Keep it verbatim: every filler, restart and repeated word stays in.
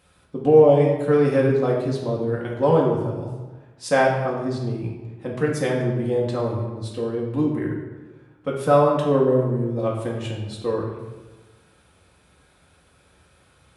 The boy, curly-headed like his mother and glowing with health, sat on his knee, and Prince Andrew began telling him the story of Bluebeard, but fell into a reverie without finishing the story.